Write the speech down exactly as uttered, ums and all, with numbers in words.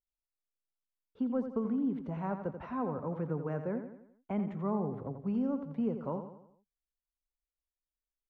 He was believed to have the power over the weather and drove a wheeled vehicle.